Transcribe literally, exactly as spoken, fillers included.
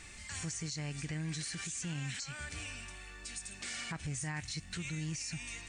você já é grande o suficiente. Apesar de tudo isso,